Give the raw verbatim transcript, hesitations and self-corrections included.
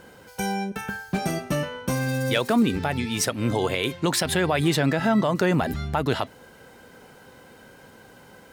由今年八月二十五號起，六十歲或以上嘅香港居民，包括合